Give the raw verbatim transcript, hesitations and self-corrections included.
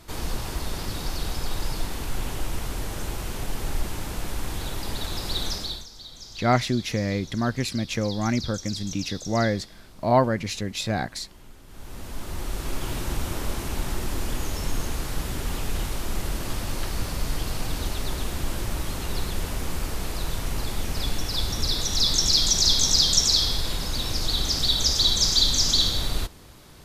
Josh Uche, DeMarcus Mitchell, Ronnie Perkins, and Dietrich Wise all registered sacks.